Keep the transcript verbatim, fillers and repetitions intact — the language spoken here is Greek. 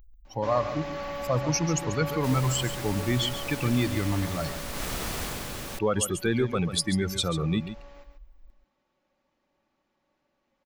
Χωράφου θα ακούσουμε στο δεύτερο μέρος της εκπομπής και τον ίδιο να μιλάει. Το Αριστοτέλειο Πανεπιστήμιο Θεσσαλονίκη